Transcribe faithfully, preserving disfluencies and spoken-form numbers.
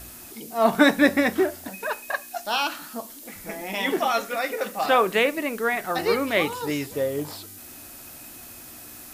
Oh. Stop. Man. You paused it. I get a pause. So David and Grant are roommates pause. these days.